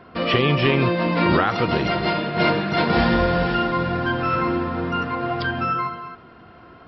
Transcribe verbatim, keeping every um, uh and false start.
changing rapidly.